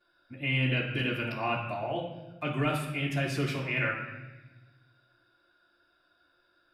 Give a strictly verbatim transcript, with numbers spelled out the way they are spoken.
and a bit of an oddball, a gruff antisocial anarch